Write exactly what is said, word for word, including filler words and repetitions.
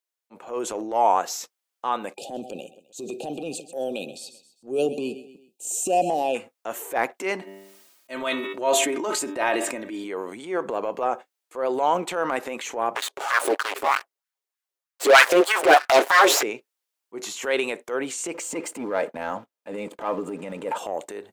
impose a loss on the company. So the company's earnings will be semi-affected. And when Wall Street looks at that, it's going to be year over year, blah, blah, blah. For a long term, I think Schwab's perfectly fine. So I think you've got F R C, which is trading at thirty-six sixty right now. I think it's probably going to get halted